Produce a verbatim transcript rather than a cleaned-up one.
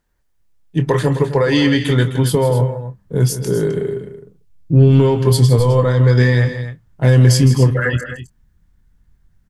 Y por ejemplo, por ahí vi que le puso este un nuevo procesador A M D A M cinco Ryzen.